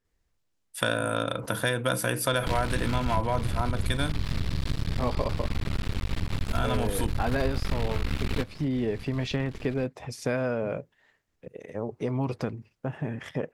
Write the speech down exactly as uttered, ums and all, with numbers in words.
فتخيل بقى سعيد صالح وعادل امام مع بعض في عمل كده. انا آه، مبسوط. لا يا اسطى، هو الفكرة في في مشاهد كده تحسها امورتال